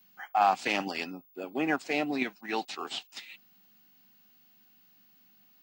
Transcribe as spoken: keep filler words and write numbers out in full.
uh, family and the Weiner family of realtors.